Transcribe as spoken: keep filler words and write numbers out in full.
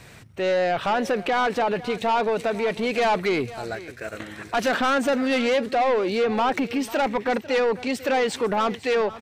ते खान साहब क्या हाल चाल है? ठीक ठाक हो? तबीयत ठीक है आपकी? अल्लाह का करम। अच्छा खान साहब मुझे ये बताओ, ये माँ की किस तरह पकड़ते हो, किस तरह इसको ढांपते हो?